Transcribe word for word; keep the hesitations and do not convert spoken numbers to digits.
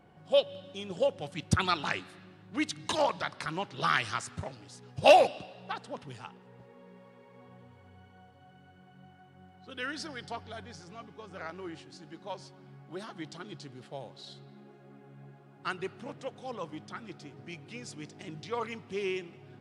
Hope in hope of eternal life, which God that cannot lie has promised. Hope. That's what we have. So the reason we talk like this is not because there are no issues. It's because we have eternity before us. And the protocol of eternity begins with enduring pain